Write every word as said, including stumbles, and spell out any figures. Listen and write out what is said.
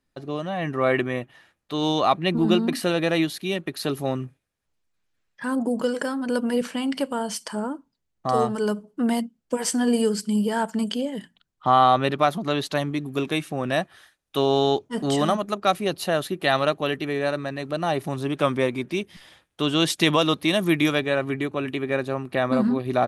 बात करो ना एंड्रॉयड में, तो आपने गूगल हम्म। पिक्सल वगैरह यूज किया है, पिक्सल फोन? हाँ, गूगल का मतलब मेरे फ्रेंड के पास था। तो हाँ। मतलब मैं पर्सनली यूज नहीं किया, आपने किया है? हाँ मेरे पास मतलब इस टाइम भी गूगल का ही फोन है। तो वो अच्छा। ना मतलब काफी अच्छा है, उसकी कैमरा क्वालिटी वगैरह मैंने एक बार ना आईफोन से भी कंपेयर की थी। तो जो स्टेबल होती है ना वीडियो वगैरह, वीडियो क्वालिटी वगैरह, जब हम कैमरा को हम्म। हिला